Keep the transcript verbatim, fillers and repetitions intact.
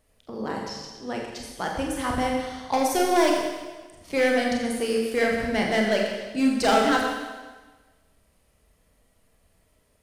let, like, just let things happen. Also, like, fear of intimacy, fear of commitment, like, you don't have